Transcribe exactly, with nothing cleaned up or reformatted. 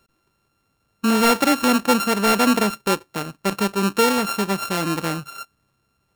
Nosaltres l'hem conservada amb respecte, perquè conté les seves cendres.